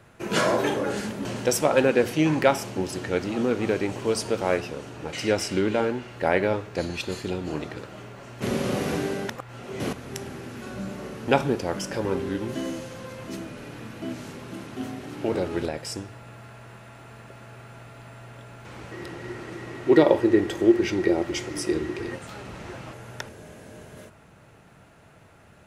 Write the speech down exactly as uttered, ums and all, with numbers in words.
Das war einer der vielen Gastmusiker, die immer wieder den Kurs bereichern. Matthias Löhlein, Geiger der Münchner Philharmoniker. Nachmittags kann man üben oder relaxen oder auch in den tropischen Gärten spazieren gehen.